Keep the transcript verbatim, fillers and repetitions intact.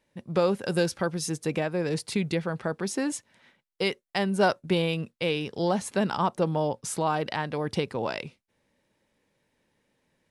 both of those purposes together, those two different purposes, it ends up being a less than optimal slide and or takeaway.